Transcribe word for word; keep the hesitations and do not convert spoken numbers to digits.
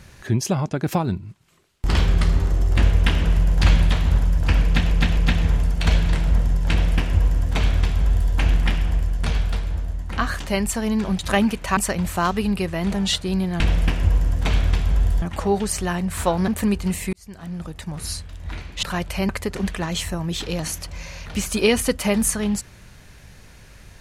Künstler hat er gefallen. Acht Tänzerinnen und streng Tänzer in farbigen Gewändern stehen in einer Chorusline vorne mit den Füßen einen Rhythmus. Streit tänzt und gleichförmig erst, bis die erste Tänzerin